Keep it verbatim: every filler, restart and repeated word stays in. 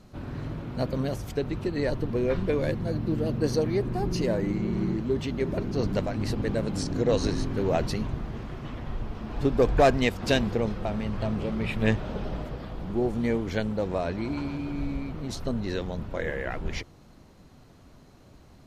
Natomiast wtedy, kiedy ja tu byłem, była jednak duża dezorientacja i ludzie nie bardzo zdawali sobie nawet zgrozy sytuacji. Tu dokładnie w centrum pamiętam, że myśmy głównie urzędowali i ni stąd, ni zowąd pojawiały się